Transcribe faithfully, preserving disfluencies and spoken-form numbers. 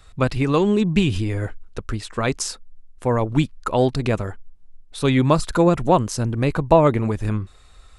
But he'll only be here, the priest writes, for a week altogether. So you must go at once and make a bargain with him.